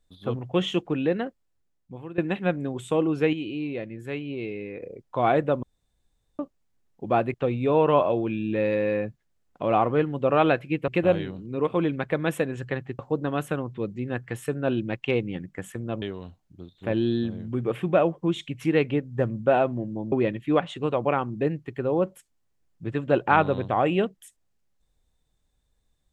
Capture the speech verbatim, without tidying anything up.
بالظبط. فبنخش كلنا. المفروض ان احنا بنوصله زي ايه يعني، زي قاعدة، وبعد الطيارة او ال او العربية المدرعة اللي هتيجي كده، ايوه نروحوا للمكان مثلا، اذا كانت تاخدنا مثلا وتودينا تكسبنا المكان يعني، تكسبنا. ايوه بالظبط ايوه. فبيبقى فيه بقى وحوش كتيرة جدا بقى م- م- يعني في وحش كده عبارة عن بنت كدهوت، بتفضل قاعدة اه. بتعيط.